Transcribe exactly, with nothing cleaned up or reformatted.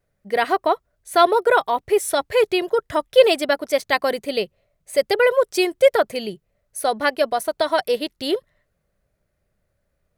ଗ୍ରାହକ ସମଗ୍ର ଅଫିସ୍ ସଫେଇ ଟିମ୍‌କୁ ଠକି ନେଇଯିବାକୁ ଚେଷ୍ଟା କରିଥିଲେ, ସେତେବେଳେ ମୁଁ ଚିନ୍ତିତ ଥିଲି। ସୌଭାଗ୍ୟବଶତଃ, ଏହି ଟିମ୍